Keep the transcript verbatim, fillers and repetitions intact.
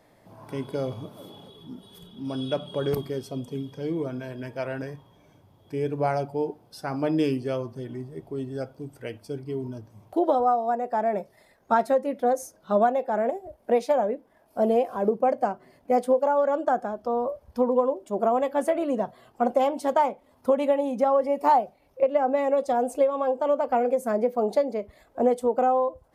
કંઈક મંડપ પડ્યો કે સમથિંગ થયું અને એને કારણે તેર બાળકો સામાન્ય ઈજાઓ થયેલી છે, કોઈ જાતનું ફ્રેક્ચર કે એવું નથી. ખૂબ હવા હોવાને કારણે પાછળથી ટ્રસ હવાને કારણે પ્રેશર આવ્યું અને આડું પડતા ત્યાં છોકરાઓ રમતા હતા તો થોડું ઘણું છોકરાઓને ખસેડી લીધા, પણ તેમ છતાંય થોડી ઘણી ઈજાઓ જે થાય એટલે અમે એનો ચાન્સ લેવા માંગતા નહોતા, કારણ કે સાંજે ફંક્શન છે અને છોકરાઓ